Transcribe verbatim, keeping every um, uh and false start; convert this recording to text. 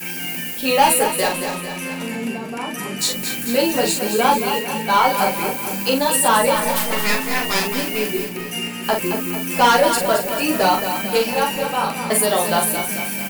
ਖੇੜਾ ਸੱਤਿਆ ਮਿਲ ਮਜ਼ਦੂਰਾਂ ਦੇ ਨਾਲ ਅਤੇ ਇਹਨਾਂ ਸਾਰਿਆਂ ਅਤੇ ਕਾਰਜ ਪੱਧਤੀ ਦਾ ਗਹਿਰਾ ਪ੍ਰਭਾਵ ਨਜ਼ਰ ਆਉਂਦਾ ਸੀ।